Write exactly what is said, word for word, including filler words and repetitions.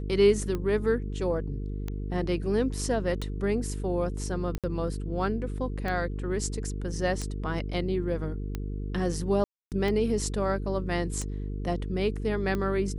It is the River Jordan, and a glimpse of it brings forth some of the most wonderful characteristics possessed by any river, as well as many historical events that make their memories